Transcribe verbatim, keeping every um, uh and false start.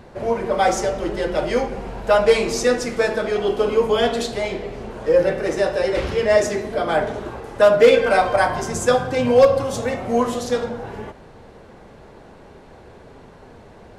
Pública mais cento e oitenta mil, também cento e cinquenta mil do Toninho Vantes, quem eh, representa ele aqui, né, Zico Camargo, também para aquisição. Tem outros recursos sendo